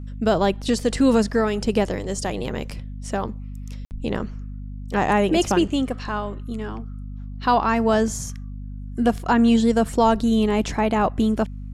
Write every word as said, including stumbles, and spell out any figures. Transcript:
but like just the two of us growing together in this dynamic. So, you know, I, I think it makes it's fun. me think of how, you know, how I was the, I'm usually the floggy, and I tried out being the